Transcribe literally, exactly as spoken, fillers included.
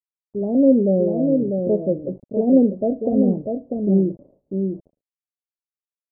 Planul, planul profesional, planul personal, personal,